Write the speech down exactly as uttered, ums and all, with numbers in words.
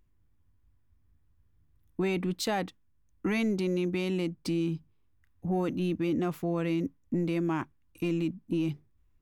Weedu Chad rendini be leddi hooɗiiɓe nafoore ndema e liɗɗi.